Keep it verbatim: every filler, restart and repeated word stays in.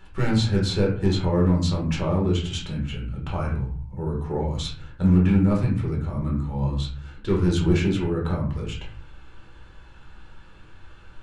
France had set his heart on some childish distinction, a title, or a cross, and would do nothing for the common cause till his wishes were accomplished.